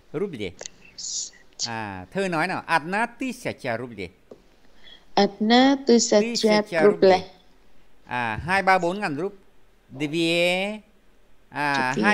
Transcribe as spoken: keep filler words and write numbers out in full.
ruble. À, thơ nói nào, одна тысяча рублей. Одна тысяча рублей. À, hai ba bốn ngàn rúp. Две. À,